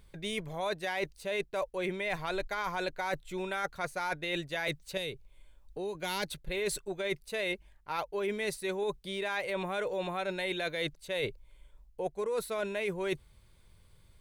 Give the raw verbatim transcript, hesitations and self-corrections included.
यदि भऽ जाइत छै तऽ ओहिमे हल्का हल्का चूना खसा देल जाइत छै, ओ गाछ फ्रेश उगैत छै आ ओहिमे सेहो कीड़ा एम्हर ओम्हर नहि लगैत छै, ओकरोसँ नहि होइत